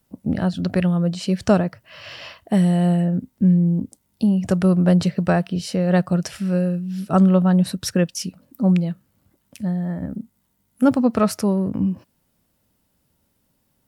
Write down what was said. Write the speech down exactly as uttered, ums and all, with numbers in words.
a dopiero mamy dzisiaj wtorek. I to był, będzie chyba jakiś rekord w, w anulowaniu subskrypcji u mnie. No bo po prostu